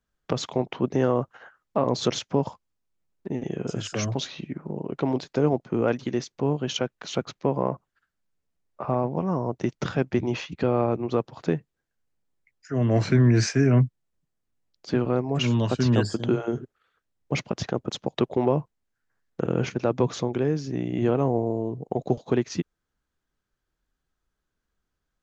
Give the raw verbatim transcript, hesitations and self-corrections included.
pas se cantonner à, à un seul sport. Et euh, C'est je ça. pense que, comme on dit tout à l'heure, on peut allier les sports et chaque, chaque sport a, a, voilà, a des traits bénéfiques à nous apporter. Plus on en fait, mieux c'est, hein. C'est vrai, moi Plus je on en fait, pratique un mieux peu c'est. de, moi je pratique un peu de sport de combat. Euh, je fais de la boxe anglaise et voilà, en, en cours collectif.